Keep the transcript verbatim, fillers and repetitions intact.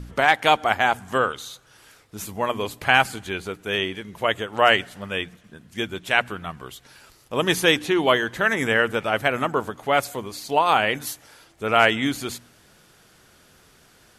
back up a half verse. This is one of those passages that they didn't quite get right when they did the chapter numbers. Now, let me say, too, while you're turning there, that I've had a number of requests for the slides that I use this